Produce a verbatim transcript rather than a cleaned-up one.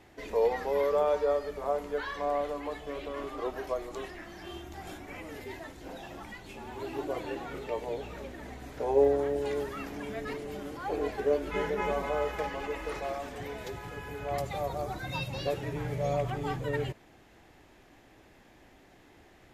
सोमो राजा विधान्यक्मानमस्यतो ध्रुवबन्धु ध्रुवबन्धु ओम श्रद्धेयः समगतनामि विष्णुनाथः बद्रीनाथः